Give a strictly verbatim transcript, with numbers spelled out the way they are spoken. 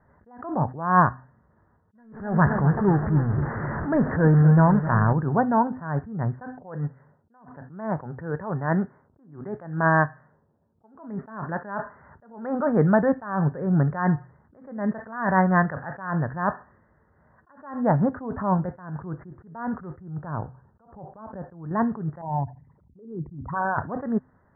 แล้วก็บอกว่าในประวัติของครูพิมพ์ไม่เคยมีน้องสาวหรือว่าน้องชายที่ไหนสักคนนอกจากแม่ของเธอเท่านั้นที่อยู่ด้วยกันมาผมก็ไม่ทราบแล้วครับแต่ผมเองก็เห็นมาด้วยตาของตัวเองเหมือนกันไม่เช่นนั้นจะกล้ารายงานกับอาจารย์เหรอครับอาจารย์อยากให้ครูทองไปตามครูชิดที่บ้านครูพิมพ์เก่าก็พบว่าประตูลั่นกุญแจไม่มีทีท่าว่าจะมี